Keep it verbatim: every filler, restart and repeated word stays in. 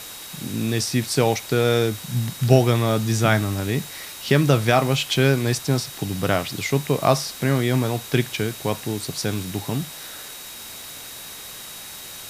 не си все още бога на дизайна, нали? Хем да вярваш, че наистина се подобряваш. Защото аз, примерно, имам едно трикче, когато съвсем сдухам.